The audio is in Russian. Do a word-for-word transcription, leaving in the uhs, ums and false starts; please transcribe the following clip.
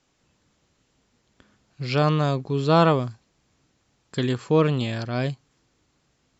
жанна агузарова калифорния рай